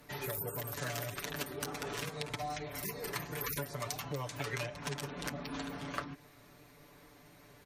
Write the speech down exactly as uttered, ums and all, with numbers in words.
Show up on the train. Thanks so much. Well, have a good night.